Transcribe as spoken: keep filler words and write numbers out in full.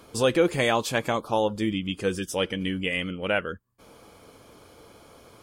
I was like, okay, I'll check out Call of Duty because it's like a new game and whatever.